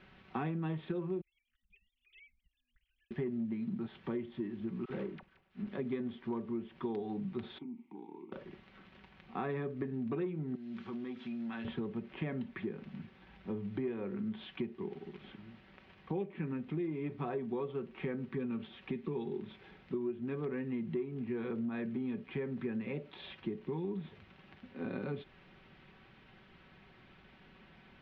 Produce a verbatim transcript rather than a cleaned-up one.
I myself have defending the spices of life against what was called the simple life. I have been blamed for making myself a champion of beer and Skittles. Fortunately, if I was a champion of Skittles, there was never any danger of my being a champion at Skittles. Uh,